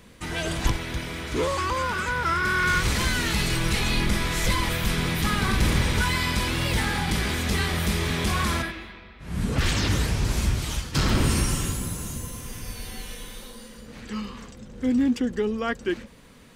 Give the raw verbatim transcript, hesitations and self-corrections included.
An intergalactic